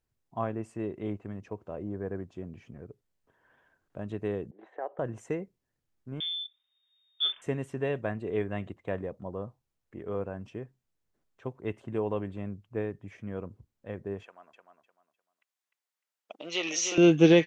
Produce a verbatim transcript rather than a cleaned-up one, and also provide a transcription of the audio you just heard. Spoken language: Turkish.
Ailesi eğitimini çok daha iyi verebileceğini düşünüyorum. Bence de lise, hatta lisenin senesi de bence evden git gel yapmalı bir öğrenci. Çok etkili olabileceğini de düşünüyorum evde yaşamanın. Bence lisede direkt